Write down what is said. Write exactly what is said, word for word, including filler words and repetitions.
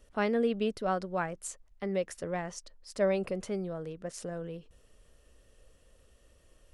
Finally beat well the whites and mix the rest, stirring continually but slowly.